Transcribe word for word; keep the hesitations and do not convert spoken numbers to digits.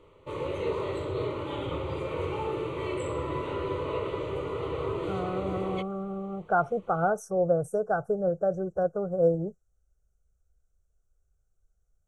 अम्म, काफी पास हो, वैसे काफी मिलता जुलता तो है ही।